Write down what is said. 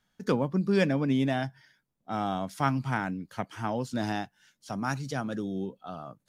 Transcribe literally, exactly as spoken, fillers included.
ถ้าเกิดว่าเพื่อนๆนะวันนี้นะฟังผ่าน Clubhouse นะฮะสามารถที่จะมาดู